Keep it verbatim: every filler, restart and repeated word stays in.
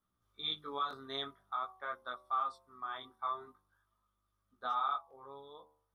It was named after the first mine found, the Oro